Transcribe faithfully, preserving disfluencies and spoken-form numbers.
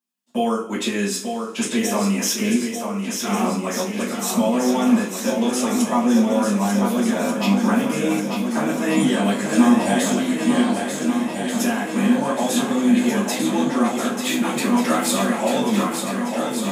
Or which is or just based on the escape, based on the escape, um, like a like a smaller one that, that looks like it's probably more in line with like a Jeep Renegade kind of thing. Yeah, like a compact. Yeah, exactly. And we're also going to get a two-wheel drive, not two-wheel drive. Sorry, all of them. Sorry, all of them.